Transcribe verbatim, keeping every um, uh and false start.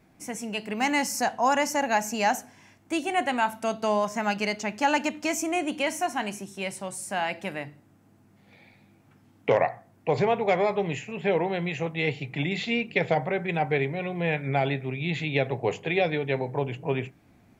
Σε συγκεκριμένες ώρες εργασίας, τι γίνεται με αυτό το θέμα, κύριε Τσακή, αλλά και ποιες είναι οι δικές σας ανησυχίες ως ΚΕΒΕ? Τώρα, το θέμα του κατώτατου μισθού θεωρούμε εμείς ότι έχει κλείσει και θα πρέπει να περιμένουμε να λειτουργήσει για το είκοσι τρία, διότι από πρώτη πρώτη